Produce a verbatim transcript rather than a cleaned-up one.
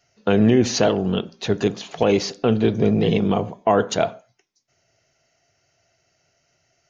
A new settlement took its place under the name of Arta.